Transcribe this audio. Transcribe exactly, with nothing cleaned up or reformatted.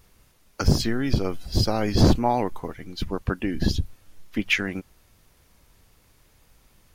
A series of size small recordings were produced, featuring